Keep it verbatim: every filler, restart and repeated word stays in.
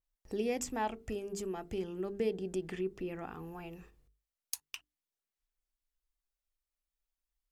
Liet mar piny Jumapil nobedi digri piero ang'wen.